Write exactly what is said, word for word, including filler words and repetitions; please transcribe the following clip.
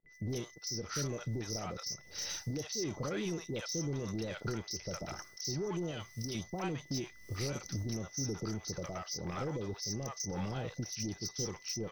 был совершенно безрадостный. Для всей Украины и особенно для крымских татар. Сегодня день памяти жертв геноцида крымско-татарского народа восемнадцатого мая тысяча девятьсот сорок